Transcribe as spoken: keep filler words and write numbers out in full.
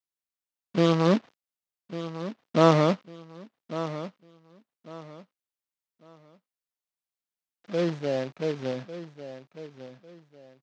Uhum, uhum, aham, uhum, aham, uhum, aham, aham. Pois é, pois é, pois é, pois é, pois é.